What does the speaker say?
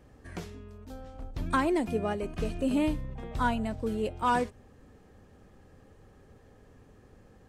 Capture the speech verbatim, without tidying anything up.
आयना के वालिद कहते हैं, आयना को ये आर्ट